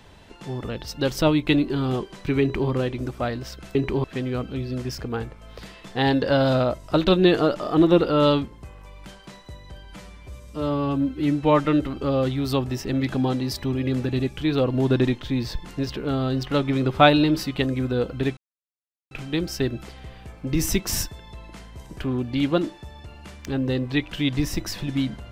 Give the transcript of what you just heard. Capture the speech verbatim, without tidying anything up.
overrides. That's how you can uh, prevent overwriting the files when you are using this command. And uh, alternate uh, another uh, um, important uh, use of this M V command is to rename the directories or move the directories. Inst uh, instead of giving the file names, you can give the directory name, same D six to D one, and then directory D six will be